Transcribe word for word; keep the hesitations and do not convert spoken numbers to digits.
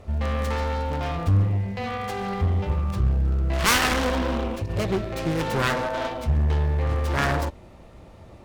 Every teardrop